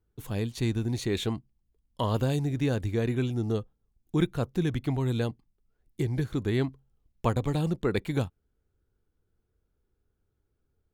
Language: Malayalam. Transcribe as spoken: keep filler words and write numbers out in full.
ഫയൽ ചെയ്തതിന് ശേഷം ആദായനികുതി അധികാരികളിൽ നിന്ന് ഒരു കത്ത് ലഭിക്കുമ്പോഴെല്ലാം എന്റെ ഹൃദയം പടപടാന്ന് പിടയ്ക്കുകാ.